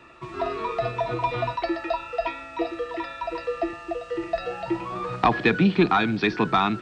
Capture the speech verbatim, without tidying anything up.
Auf der Biechelalm-Sesselbahn